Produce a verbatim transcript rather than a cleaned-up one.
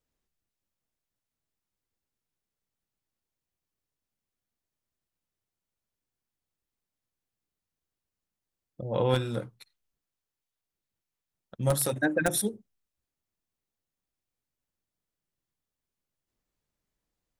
اقول لك مارسيل ناتا نفسه.